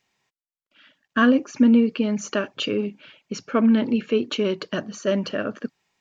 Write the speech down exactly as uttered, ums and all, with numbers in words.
Alex Manoogian's statue is prominently featured at the center of the